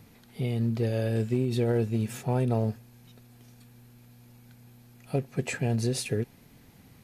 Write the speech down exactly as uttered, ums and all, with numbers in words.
And uh, these are the final output transistors.